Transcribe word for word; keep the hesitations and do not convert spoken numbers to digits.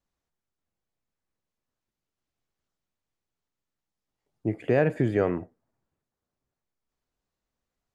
Nükleer füzyon mu?